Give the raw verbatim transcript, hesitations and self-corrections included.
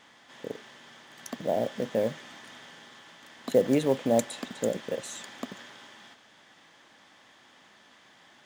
So that right there. So yeah, these will connect to like this.